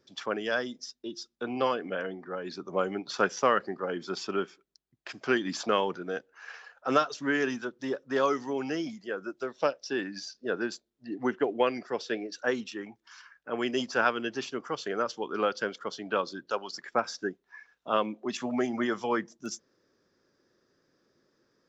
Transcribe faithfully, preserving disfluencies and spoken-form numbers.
twenty-eight. It's a nightmare in Graves at the moment. So Thurrock and Graves are sort of completely snarled in it. And that's really the, the, the overall need. You know, the, the fact is, you know, there's we've got one crossing, it's ageing, and we need to have an additional crossing. And that's what the Lower Thames crossing does. It doubles the capacity, um, which will mean we avoid the